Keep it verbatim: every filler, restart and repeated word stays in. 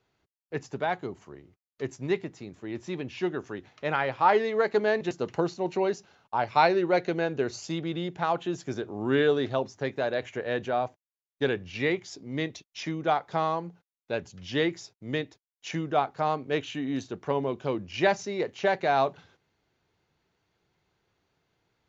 It's tobacco-free. It's nicotine-free. It's even sugar-free. And I highly recommend, just a personal choice, I highly recommend their C B D pouches because it really helps take that extra edge off. Get a jakes mint chew dot com. That's jakes mint chew dot com. Make sure you use the promo code Jesse at checkout.